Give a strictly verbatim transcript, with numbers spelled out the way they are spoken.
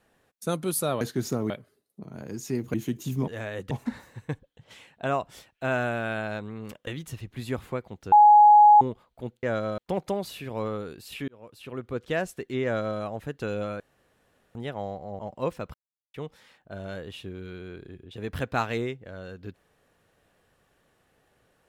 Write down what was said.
C'est un peu ça, ouais. Est-ce que ça, oui. Ouais. Ouais, c'est effectivement. Euh, Alors, euh, David, ça fait plusieurs fois qu'on te... qu'on euh, t'entend sur, euh, sur, sur le podcast et euh, en fait, euh, en, en off après euh, je, j'avais préparé euh, de